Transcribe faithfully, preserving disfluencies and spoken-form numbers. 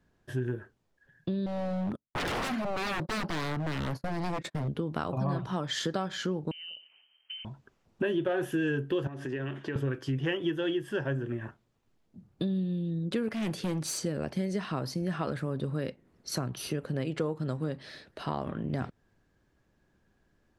是是。嗯，还没有到达马拉松的那个程度吧，我可能跑十到十五公里。那一般是多长时间？就说几天、一周一次还是怎么样？嗯，就是看天气了。天气好、心情好的时候，就会想去，可能一周可能会跑两。